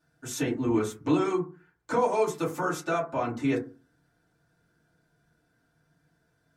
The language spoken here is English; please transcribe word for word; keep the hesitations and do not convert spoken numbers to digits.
Saint Louis Blue, co-host the First Up on T S